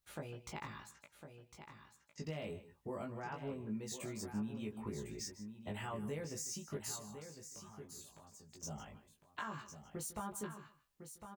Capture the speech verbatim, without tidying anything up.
afraid to ask, afraid to ask. Today, we're unraveling the mysteries of media queries and how they're the secret sauce behind responsive design. Ah, responsive, responsive.